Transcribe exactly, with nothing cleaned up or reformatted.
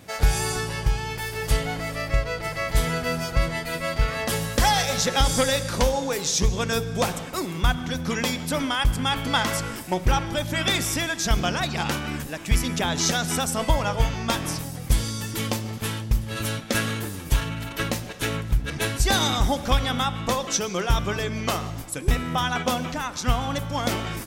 J'ai un peu l'écro et j'ouvre une boîte. Mat le coulis, tomate, mat, mat. Mon plat préféré c'est le jambalaya. La cuisine cajun, ça sent bon l'aromate. Tiens, on cogne à ma porte, je me lave les mains. Ce n'est pas la bonne car je n'en ai point.